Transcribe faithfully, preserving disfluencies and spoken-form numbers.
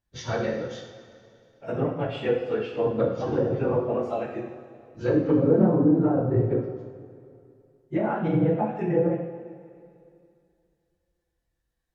مش حاجه يا باشا. هنروح مع الشيخ قشطات بقى، نضرب خلاص على كده. زي تمرنا ومنها قد ايه كده؟ يعني هي تحت اليابان.